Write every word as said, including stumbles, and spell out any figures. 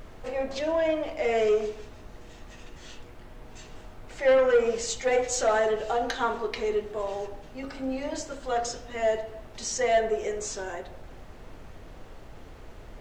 If you're doing a fairly straight-sided, uncomplicated bowl, you can use the Flexipad to sand the inside.